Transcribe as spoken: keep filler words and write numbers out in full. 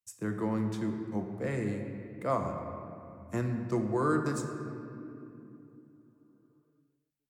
They're going to obey God. And the word that's